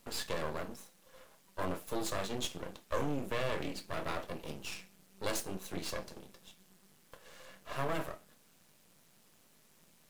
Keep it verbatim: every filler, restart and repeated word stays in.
The scale length on a full-size instrument only varies by about an inch, less than three centimeters. However,